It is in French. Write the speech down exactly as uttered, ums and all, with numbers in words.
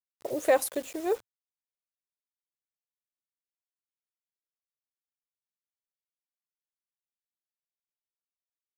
Ou faire ce que tu veux?